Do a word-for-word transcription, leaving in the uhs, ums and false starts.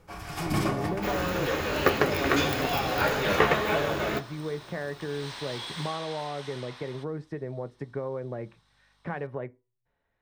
V-Wave characters like monologue and like getting roasted and wants to go and like kind of like